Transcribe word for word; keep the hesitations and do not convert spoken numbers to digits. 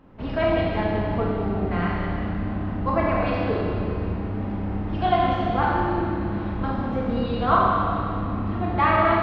พี่ก็เห็นจันเป็นคนดูนะว่ามันยังไม่ถึงพี่ก็เลยรู้สึกว่ามันคงจะดีเนาะถ้ามันได้